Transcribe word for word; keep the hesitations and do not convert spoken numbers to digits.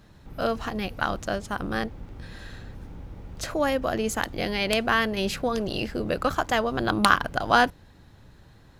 เออแผนกเราจะสามารถช่วยบริษัทยังไงได้บ้างในช่วงนี้คือเบลก็เข้าใจว่ามันลำบากแต่ว่า